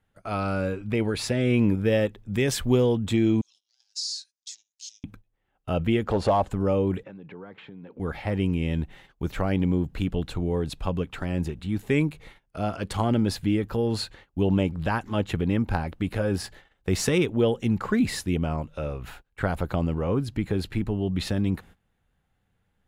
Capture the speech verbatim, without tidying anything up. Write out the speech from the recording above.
uh, they were saying that this will do to keep uh, vehicles off the road and the direction that we're heading in with trying to move people towards public transit. Do you think uh, autonomous vehicles will make that much of an impact? Because they say it will increase the amount of traffic on the roads because people will be sending